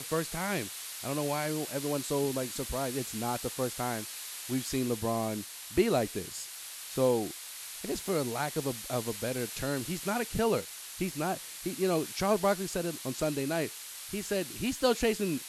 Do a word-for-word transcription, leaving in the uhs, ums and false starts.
first time. I don't know why everyone's so like surprised. It's not the first time we've seen LeBron be like this. So I guess for a lack of a of a better term, he's not a killer. He's not. He, you know, Charles Barkley said it on Sunday night. He said he's still chasing